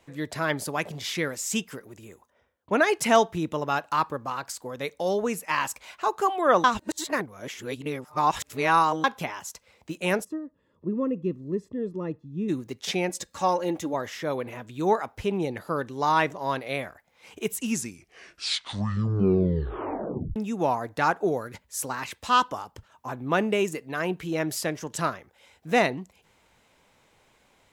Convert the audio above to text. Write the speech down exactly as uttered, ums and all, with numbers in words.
of your time so I can share a secret with you. When I tell people about Opera Box Score, they always ask, how come we're a podcast? The answer? We want to give listeners like you the chance to call into our show and have your opinion heard live on air. It's easy. Stream U R dot org slash pop-up on Mondays at nine p.m. Central Time. Then,